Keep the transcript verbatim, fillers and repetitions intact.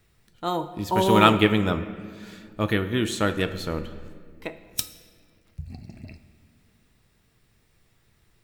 Oh. Especially oh. when I'm giving them. Okay, we're going to start the episode.